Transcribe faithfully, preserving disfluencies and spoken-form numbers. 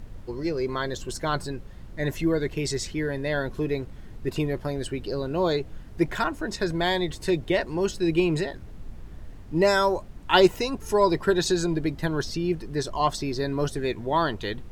really, minus Wisconsin and a few other cases here and there, including the team they're playing this week, Illinois, the conference has managed to get most of the games in. Now, I think for all the criticism the Big Ten received this offseason, most of it warranted,